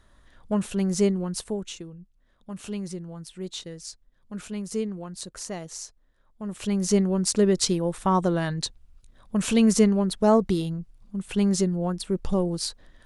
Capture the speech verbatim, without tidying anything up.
One flings in one's fortune, one flings in one's riches, one flings in one's success, one flings in one's liberty or fatherland, one flings in one's well-being, one flings in one's repose,